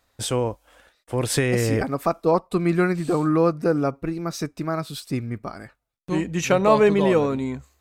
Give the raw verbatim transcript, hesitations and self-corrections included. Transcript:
Adesso forse... Eh sì, hanno fatto otto milioni di download la prima settimana su Steam, mi pare. diciannove milioni.